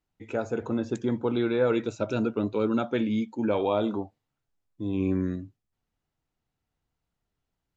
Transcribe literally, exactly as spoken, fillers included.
qué hacer con ese tiempo libre. Ahorita estaba pensando de pronto ver una película o algo. Em,